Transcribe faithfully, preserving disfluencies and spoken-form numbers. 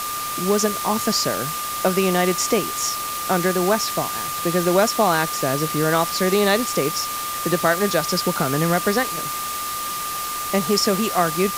was an officer of the United States under the Westfall Act, because the Westfall Act says if you're an officer of the United States, the Department of Justice will come in and represent you. And he, so he argued